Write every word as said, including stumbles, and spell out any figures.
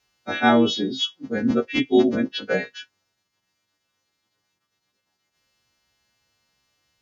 the houses when the people went to bed.